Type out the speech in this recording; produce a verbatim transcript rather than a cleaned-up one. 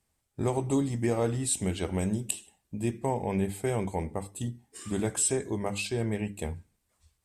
L'ordolibéralisme germanique dépend en effet en grande partie de l'accès au marché américain.